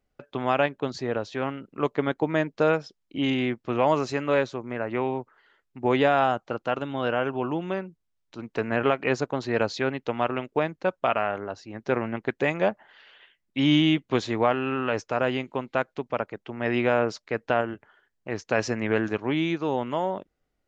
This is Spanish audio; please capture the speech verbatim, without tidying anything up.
tomara en consideración lo que me comentas y pues vamos haciendo eso. Mira, yo voy a tratar de moderar el volumen, t- tener la- esa consideración y tomarlo en cuenta para la siguiente reunión que tenga y pues igual estar ahí en contacto para que tú me digas qué tal está ese nivel de ruido o no